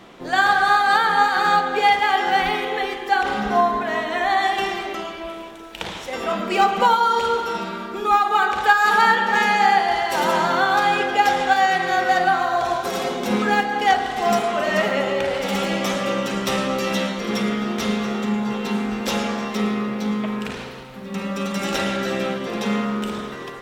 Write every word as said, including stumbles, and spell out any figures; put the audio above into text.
La piedra al verme tan pobre se rompió por no aguantarme. Ay, qué pena del hombre, qué pobre.